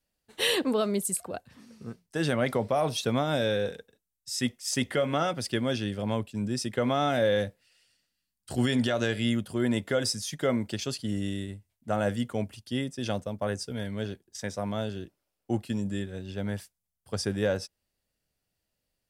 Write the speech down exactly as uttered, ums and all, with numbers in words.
Bromésie-squat. Peut-être j'aimerais qu'on parle justement, euh, c'est, c'est comment, parce que moi j'ai vraiment aucune idée, c'est comment euh, trouver une garderie ou trouver une école, c'est-tu comme quelque chose qui est dans la vie compliqué? Tu sais, j'entends parler de ça, mais moi, j'ai, sincèrement, j'ai aucune idée. Là. J'ai jamais procédé à ça.